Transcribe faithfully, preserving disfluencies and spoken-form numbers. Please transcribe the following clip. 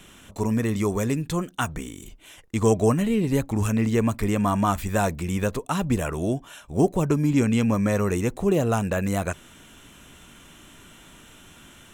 kũrũmĩrĩrio Wellington Abbey. Igongona rĩrĩ rĩakuruhanirie makĩria ma maabitha ngiri ithatũ a mbirarũ gũkũ andũ milioni ĩmwe meroreire kũrĩa London ya